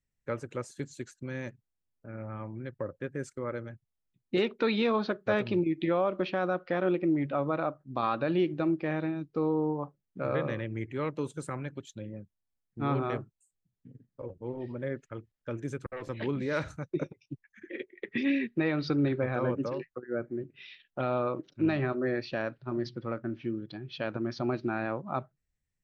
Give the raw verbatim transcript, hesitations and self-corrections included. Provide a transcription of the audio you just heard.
कल से class fifth six में अ, हमने पढ़ते थे इसके बारे में। एक तो ये हो सकता क्या है कि तुम। मीटियोर को शायद आप कह रहे हो, लेकिन मीट अगर आप बादल ही एकदम कह रहे हैं तो अरे नहीं आ, नहीं, मीटियोर तो उसके सामने कुछ नहीं है। हाँ वो ने हाँ। वो मैंने गल- गलती से थोड़ा सा बोल दिया। नहीं, हम सुन नहीं पाए, बताओ हालांकि बताओ। चलिए कोई बात नहीं। आ, नहीं, हम्म। हमें शायद हम इस पे थोड़ा कंफ्यूज हैं, शायद हमें समझ ना आया हो। आप